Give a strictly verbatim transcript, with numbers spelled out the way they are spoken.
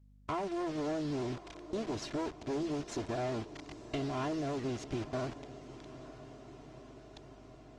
I will warn you, he was hurt three weeks ago, and I know these people.